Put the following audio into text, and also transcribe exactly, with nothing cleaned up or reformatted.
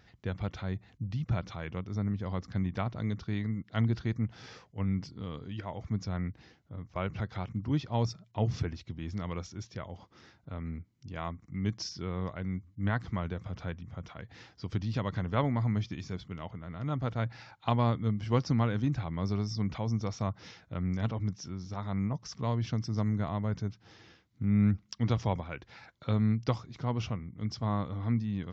der Partei Die Partei. Dort ist er nämlich auch als Kandidat angetreten, angetreten und äh, ja auch mit seinen äh, Wahlplakaten durchaus auffällig gewesen. Aber das ist ja auch ähm, ja, mit äh, ein Merkmal der Partei Die Partei. So, für die ich aber keine Werbung machen möchte. Ich selbst bin auch in einer anderen Partei. Aber äh, ich wollte es nur mal erwähnt haben. Also das ist so ein Tausendsasser. Ähm, er hat auch mit Sarah Knox, glaube ich, schon zusammengearbeitet. Hm, unter Vorbehalt. Ähm, doch, ich glaube schon. Und zwar haben die